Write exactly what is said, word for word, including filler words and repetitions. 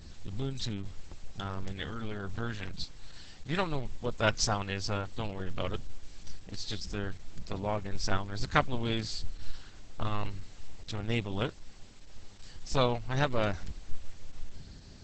Ubuntu um, in the earlier versions. If you don't know what that sound is, uh, don't worry about it. It's just their the login sound. There's a couple of ways um, to enable it. So I have a